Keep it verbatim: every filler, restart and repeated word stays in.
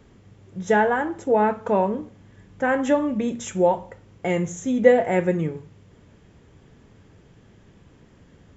Jalan Tua Kong Tanjong Beach Walk and Cedar Avenue